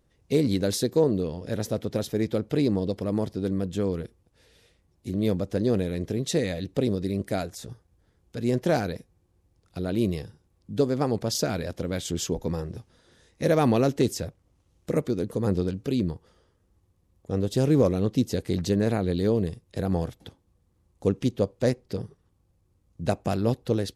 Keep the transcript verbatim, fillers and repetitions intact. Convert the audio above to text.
Egli dal secondo era stato trasferito al primo dopo la morte del maggiore. Il mio battaglione era in trincea, il primo di rincalzo. Per rientrare alla linea dovevamo passare attraverso il suo comando. Eravamo all'altezza proprio del comando del primo, quando ci arrivò la notizia che il generale Leone era morto, colpito a petto da pallottola esplosiva.